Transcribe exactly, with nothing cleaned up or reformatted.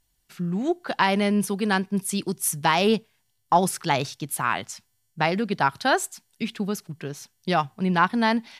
Flug einen sogenannten C O zwei Ausgleich gezahlt, weil du gedacht hast, ich tue was Gutes. Ja, und im Nachhinein